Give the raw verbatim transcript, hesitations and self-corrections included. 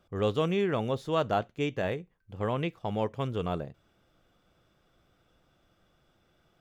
ৰজনীৰ ৰঙচুৱা দাঁতকেইটাই ধৰণীক সমৰ্থন জনালে